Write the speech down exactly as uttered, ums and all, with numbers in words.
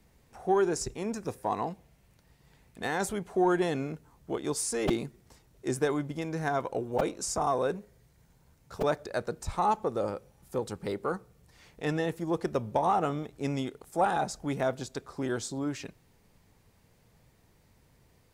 pour this into the funnel. And as we pour it in, what you'll see is that we begin to have a white solid collect at the top of the filter paper. And then if you look at the bottom in the flask, we have just a clear solution.